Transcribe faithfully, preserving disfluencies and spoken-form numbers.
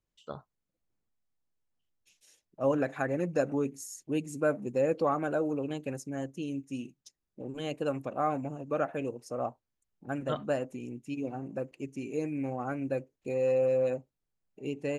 قشطة. اقول لك حاجه، نبدا بويجز. ويجز بقى في بداياته عمل اول اغنيه كان اسمها تي ان تي، اغنيه كده مفرقعه ومهيبره حلوه بصراحه. عندك آه. بقى تي ان تي، وعندك اي تي ام، وعندك آه ايه